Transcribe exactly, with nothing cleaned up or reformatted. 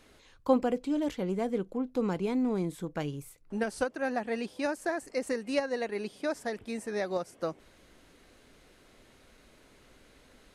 Compartió la realidad del culto mariano en su país. Nosotros las religiosas, es el Día de la Religiosa el quince de agosto.